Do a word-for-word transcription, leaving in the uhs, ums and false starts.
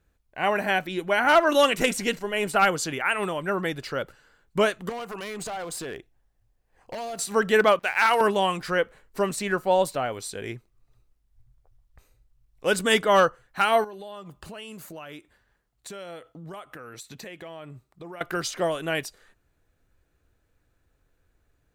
Hour and a half, however long it takes to get from Ames to Iowa City. I don't know. I've never made the trip. But going from Ames to Iowa City. Oh, let's forget about the hour-long trip from Cedar Falls to Iowa City. Let's make our however-long plane flight to Rutgers to take on the Rutgers Scarlet Knights.